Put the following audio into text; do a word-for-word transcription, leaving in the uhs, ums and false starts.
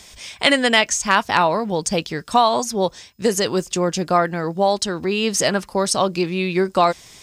And in the next half hour, we'll take your calls. We'll visit with Georgia gardener Walter Reeves. And of course, I'll give you your garden